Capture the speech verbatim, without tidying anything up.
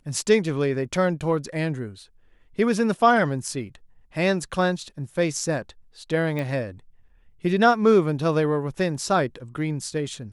Instinctively, they turned towards Andrews. He was in the fireman's seat, hands clenched and face set, staring ahead. He did not move until they were within sight of Green Station.